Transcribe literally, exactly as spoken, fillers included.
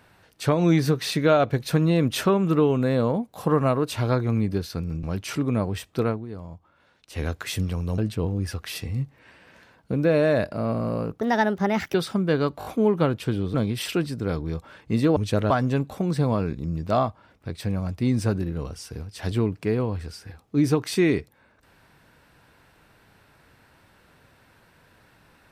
정의석 씨가 백천님 처음 들어오네요. 코로나로 자가격리 됐었는데 정말 출근하고 싶더라고요. 제가 그 심정 너무 알죠, 의석 씨. 근데 어, 끝나가는 판에 학교 선배가 콩을 가르쳐줘서 하기 싫어지더라고요. 이제 완전 콩 생활입니다. 백천영한테 인사드리러 왔어요. 자주 올게요 하셨어요. 의석 씨.